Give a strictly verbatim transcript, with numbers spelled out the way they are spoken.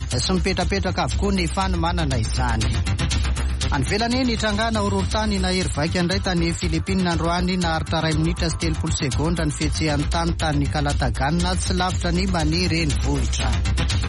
sy mipetrapetraka avokoa ny fanomanana izany. Anyvelany nitrangana horohorontany na hery vaika indray tany Filipina androany naharitra ray minitra sy telopolo segondra ny fihetsehany tany tany Kalataganina tsy lavitra ny maniry renivohitra.